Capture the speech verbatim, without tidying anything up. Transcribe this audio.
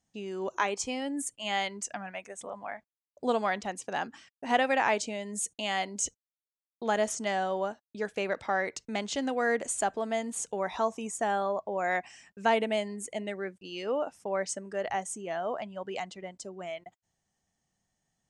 to iTunes, and I'm going to make this a little more a little more intense for them. Head over to iTunes and let us know your favorite part. Mention the word supplements or healthy cell or vitamins in the review for some good S E O, and you'll be entered in to win